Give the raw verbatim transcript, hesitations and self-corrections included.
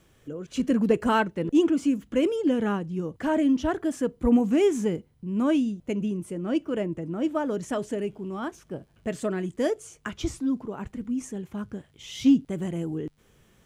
la și târgu de carte, inclusiv premiile radio, care încearcă să promoveze noi tendințe, noi curente, noi valori sau să recunoască personalități, acest lucru ar trebui să-l facă și T V R-ul.